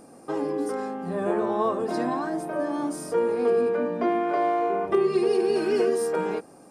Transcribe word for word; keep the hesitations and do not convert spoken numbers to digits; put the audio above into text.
They're all just the same.